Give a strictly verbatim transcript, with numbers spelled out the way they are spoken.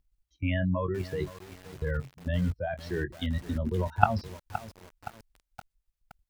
can motors. They, they're manufactured in, in a little housing.